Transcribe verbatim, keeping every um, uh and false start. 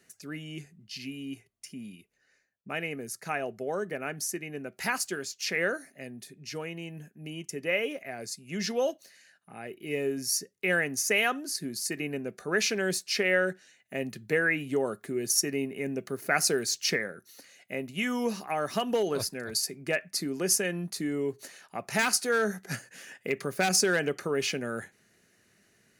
three G T. My name is Kyle Borg, and I'm sitting in the pastor's chair, and joining me today, as usual, uh, is Aaron Sams, who's sitting in the parishioner's chair, and Barry York, who is sitting in the professor's chair. And you, our humble listeners, get to listen to a pastor, a professor, and a parishioner